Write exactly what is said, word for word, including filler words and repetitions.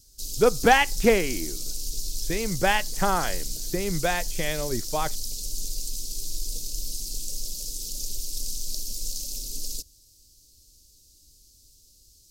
The Bat Cave. Same bat time. Same bat channel. The Fox.